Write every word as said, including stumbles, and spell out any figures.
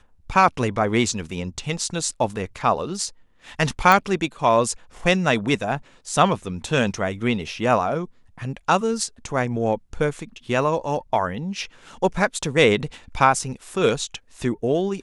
partly by reason of the intenseness of their colours, and partly because when they wither, some of them turn to a greenish yellow, and others to a more perfect yellow or orange, or perhaps to red, passing first through all the